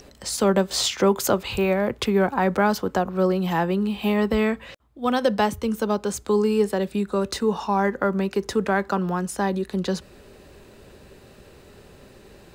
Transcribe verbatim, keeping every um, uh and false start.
sort of strokes of hair to your eyebrows without really having hair there. One of the best things about the spoolie is that if you go too hard or make it too dark on one side, you can just